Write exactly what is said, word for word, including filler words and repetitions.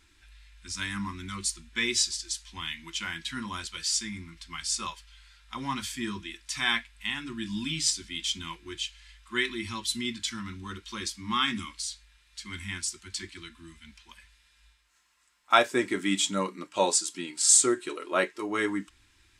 as I am on the notes the bassist is playing, which I internalize by singing them to myself. I want to feel the attack and the release of each note, which greatly helps me determine where to place my notes to enhance the particular groove in play. I think of each note in the pulse as being circular, like the way we